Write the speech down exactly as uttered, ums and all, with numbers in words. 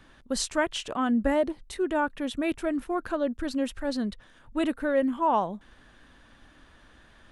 Was stretched on bed, two doctors, matron, four colored prisoners present, Whitaker in hall.